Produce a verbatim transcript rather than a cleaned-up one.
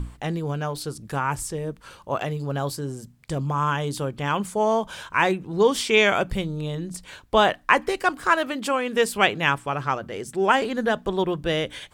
anyone else's gossip or anyone else's demise or downfall. I will share opinions, but I think I'm kind of enjoying this right now for the holidays. Lighten it up a little bit